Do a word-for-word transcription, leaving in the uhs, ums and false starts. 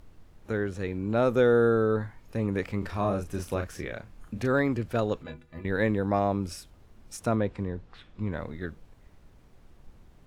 there's another thing that can cause dyslexia. During development, and you're in your mom's stomach and you're, you know, you're